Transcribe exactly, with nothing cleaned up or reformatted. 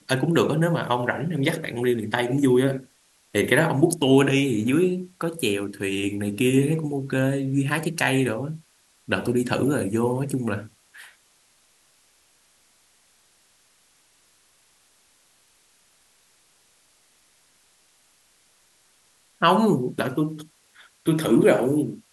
Ê, cũng được á, nếu mà ông rảnh em dắt bạn đi miền Tây cũng vui á. Thì cái đó ông book tour đi, thì dưới có chèo thuyền này kia thấy cũng ok, đi hái trái cây rồi á. Đợt tôi đi thử rồi vô, nói chung là không, đợt tôi tôi thử rồi.